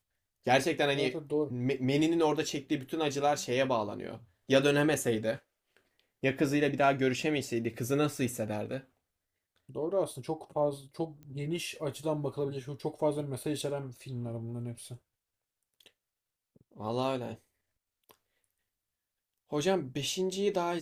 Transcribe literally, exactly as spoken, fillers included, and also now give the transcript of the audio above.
Gerçekten hani Evet, evet, doğru. Manny'nin orada çektiği bütün acılar şeye bağlanıyor. Ya dönemeseydi, ya kızıyla bir daha görüşemeseydi, kızı nasıl hissederdi? Doğru aslında, çok fazla, çok geniş açıdan bakılabilir. Şu çok fazla mesaj içeren filmler bunların hepsi. Vallahi öyle. Hocam beşinciyi daha